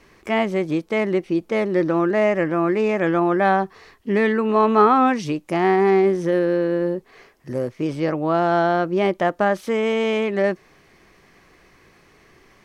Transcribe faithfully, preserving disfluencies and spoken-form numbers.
Quinze dit-elle, fit-elle, dans l'air, dans l'air, dans là, le loup m'en mange quinze. Le fils du roi vient à passer, le